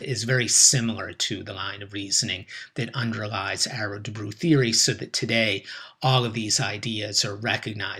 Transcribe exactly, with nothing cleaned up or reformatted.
is very similar to the line of reasoning that underlies Arrow-Debreu theory, so that today all of these ideas are recognized